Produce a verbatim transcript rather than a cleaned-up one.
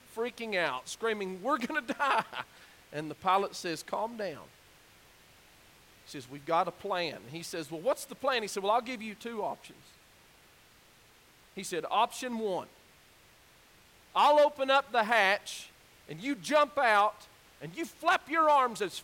freaking out, screaming, "We're going to die." And the pilot says, "Calm down." He says, "We've got a plan." He says, "Well, what's the plan?" He said, "Well, I'll give you two options." He said, "Option one, I'll open up the hatch and you jump out and you flap your arms as